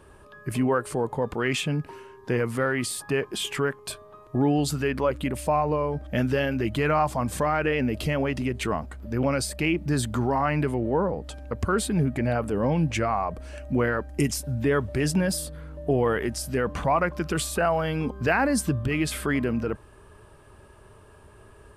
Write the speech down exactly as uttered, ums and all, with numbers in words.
If you work for a corporation, they have very sti- strict rules that they'd like you to follow, and then they get off on Friday and they can't wait to get drunk. They want to escape this grind of a world. A person who can have their own job where it's their business or it's their product that they're selling, that is the biggest freedom that a